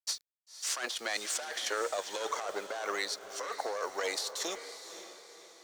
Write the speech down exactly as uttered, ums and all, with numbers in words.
French manufacturer of low-carbon batteries, Verkor, raced two